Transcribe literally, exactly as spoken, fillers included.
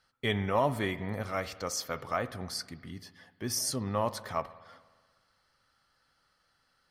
In Norwegen reicht das Verbreitungsgebiet bis zum Nordkap.